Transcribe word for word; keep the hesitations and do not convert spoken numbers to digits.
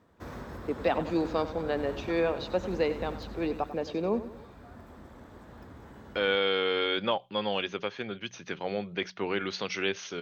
Tu es perdu au fin fond de la nature. Je sais pas si vous avez fait un petit peu les parcs nationaux. Euh, non, non, non, on les a pas fait. Notre but, c'était vraiment d'explorer Los Angeles